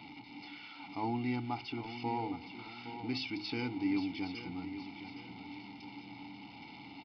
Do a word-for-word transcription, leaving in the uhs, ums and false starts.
Only a matter of form, misreturned the young gentleman.